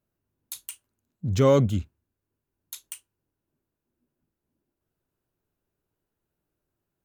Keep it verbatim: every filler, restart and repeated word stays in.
Joogi,